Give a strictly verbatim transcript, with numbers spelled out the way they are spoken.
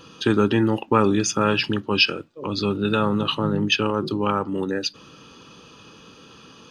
تعدادی نقل بر روی سرش می پاشد. آزاده درون خانه می شود و بر مونس